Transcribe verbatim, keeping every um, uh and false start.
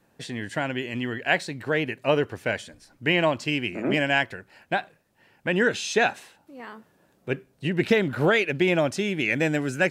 and you were trying to be, and you were actually great at other professions, being on T V, mm-hmm. being an actor. Not, man, you're a chef. Yeah. But you became great at being on T V, and then there was the next